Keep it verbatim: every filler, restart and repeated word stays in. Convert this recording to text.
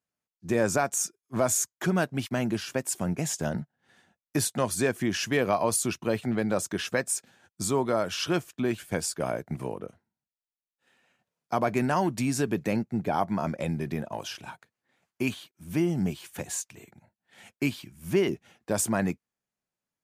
Der Satz »Was kümmert mich mein Geschwätz von gestern?« ist noch sehr viel schwerer auszusprechen, wenn das Geschwätz sogar schriftlich festgehalten wurde. Aber genau diese Bedenken gaben am Ende den Ausschlag. Ich will mich festlegen. Ich will, dass meine